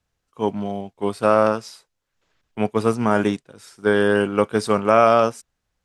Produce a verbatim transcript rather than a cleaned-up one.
como cosas, como cosas malitas de lo que son las,